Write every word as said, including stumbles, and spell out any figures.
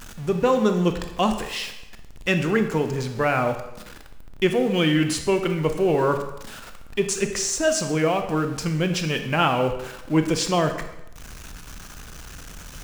The bellman looked uffish, and wrinkled his brow. "If only you'd spoken before. It's excessively awkward to mention it now," with the snark,